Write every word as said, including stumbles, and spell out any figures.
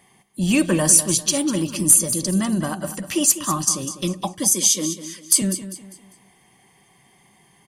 Eubulus was generally considered a member of the peace party in opposition to